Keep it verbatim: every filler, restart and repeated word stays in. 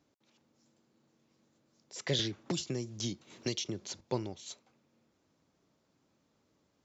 скажи пусть найди начнется понос